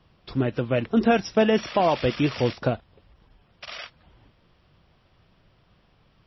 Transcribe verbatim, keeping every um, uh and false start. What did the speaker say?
ում է տվել։ Ընթերցվել է սպայապետի խոսքը։